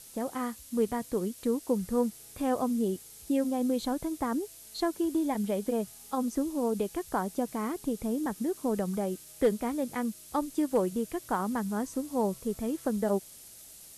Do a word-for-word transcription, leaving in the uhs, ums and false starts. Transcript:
cháu A, mười ba tuổi, trú cùng thôn. Theo ông Nhị, chiều ngày mười sáu tháng tám, sau khi đi làm rẫy về, ông xuống hồ để cắt cỏ cho cá thì thấy mặt nước hồ động đậy, tưởng cá lên ăn. Ông chưa vội đi cắt cỏ mà ngó xuống hồ thì thấy phần đầu